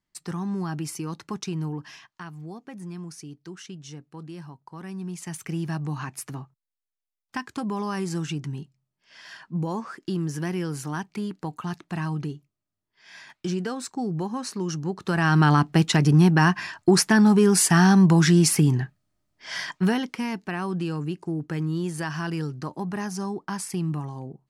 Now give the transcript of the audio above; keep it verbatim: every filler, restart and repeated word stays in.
stromu, aby si odpočinul a vôbec nemusí tušiť, že pod jeho koreňmi sa skrýva bohatstvo. Tak to bolo aj so Židmi. Boh im zveril zlatý poklad pravdy. Židovskú bohoslužbu, ktorá mala pečať neba, ustanovil sám Boží syn. Veľké pravdy o vykúpení zahalil do obrazov a symbolov.